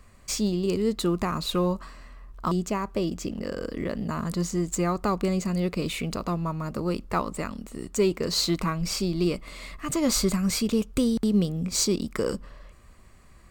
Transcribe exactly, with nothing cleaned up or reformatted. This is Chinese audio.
系列，就是主打说离家背景的人啊，就是只要到便利商店就可以寻找到妈妈的味道这样子。这个食堂系列，那这个食堂系列第一名是一个